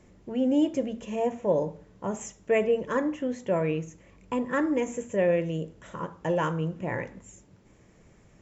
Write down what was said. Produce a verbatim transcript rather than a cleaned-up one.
We need to be careful of spreading untrue stories and unnecessarily alarming parents.